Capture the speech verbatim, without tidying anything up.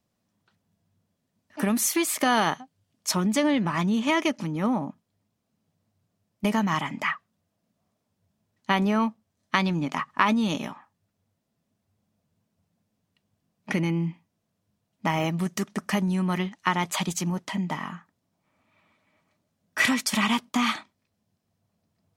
그럼 스위스가 전쟁을 많이 해야겠군요. 내가 말한다. 아니요, 아닙니다. 아니에요. 그는 나의 무뚝뚝한 유머를 알아차리지 못한다. 그럴 줄 알았다.